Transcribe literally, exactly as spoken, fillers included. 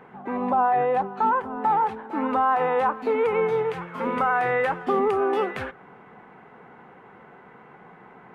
Maya, Maya, Maya, Maya.